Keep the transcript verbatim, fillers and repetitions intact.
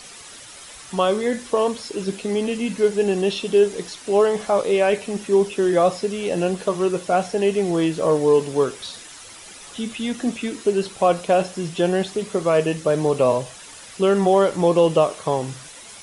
MyWeirdPrompts is a community-driven initiative exploring how A I can fuel curiosity and uncover the fascinating ways our world works. G P U compute for this podcast is generously provided by Modal. Learn more at modal dot com.